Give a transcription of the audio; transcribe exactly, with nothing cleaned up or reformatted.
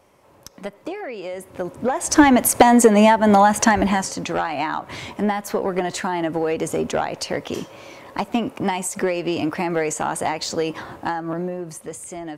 The theory is the less time it spends in the oven, the less time it has to dry out. And that's what we're going to try and avoid is a dry turkey. I think nice gravy and cranberry sauce actually um, removes the sin of